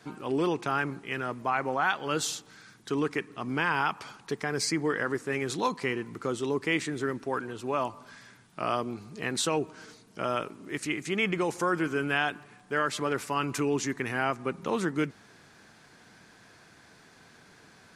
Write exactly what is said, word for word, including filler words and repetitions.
a little time in a Bible atlas to look at a map to kind of see where everything is located, because the locations are important as well. Um, and so uh, if you, if you need to go further than that, there are some other fun tools you can have, but those are good.